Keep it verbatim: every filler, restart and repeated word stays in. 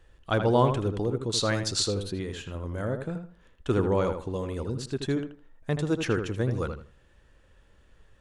I belong to the Political Science Association of America, to the Royal Colonial Institute, and to the Church of England.